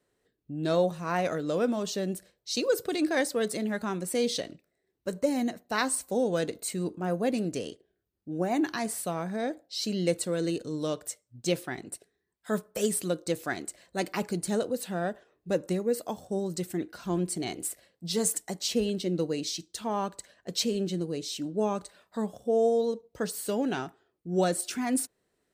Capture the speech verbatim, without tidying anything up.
No high or low emotions. She was putting curse words in her conversation. But then fast forward to my wedding day. When I saw her, she literally looked different. Her face looked different. Like I could tell it was her, but there was a whole different countenance. Just a change in the way she talked, a change in the way she walked. Her whole persona was transformed.